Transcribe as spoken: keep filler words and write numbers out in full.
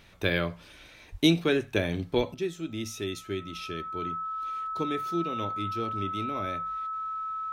Matteo. In quel tempo Gesù disse ai suoi discepoli: come furono i giorni di Noè,